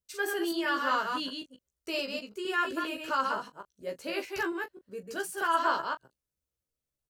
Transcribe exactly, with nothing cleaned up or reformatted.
विश्वसनीयाः हि ते वित्तीयाभिलेखाः यथेष्टं विध्वस्ताः